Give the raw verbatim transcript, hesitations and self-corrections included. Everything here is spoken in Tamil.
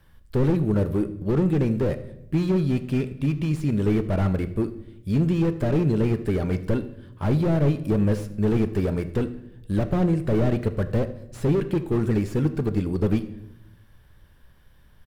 தொலை உணர்வு ஒருங்கிணைந்த B I A K D D C நிலைய பராமரிப்பு, இந்திய தரை நிலையத்தை அமைத்தல், I R I am S நிலையத்தை அமைத்தல், லபானில் தயாரிக்கப்பட்ட செயற்கைக்கோள்களை செலுத்துவதில் உதவி,